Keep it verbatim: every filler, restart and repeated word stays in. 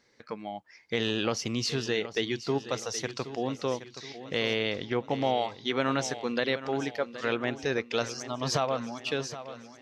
como el, los inicios de, de YouTube hasta cierto punto. Eh, yo como iba en una secundaria pública, pues realmente de clases no nos daban muchas.